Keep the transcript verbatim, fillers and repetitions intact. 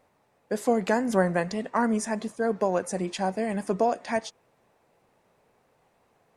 Before guns were invented, armies had to throw bullets at each other, and if a bullet touched